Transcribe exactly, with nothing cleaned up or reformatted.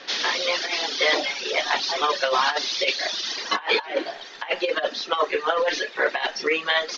I never have done that yet. I smoke a lot of cigarettes. I, I, I give up smoking, what was it, for about three months?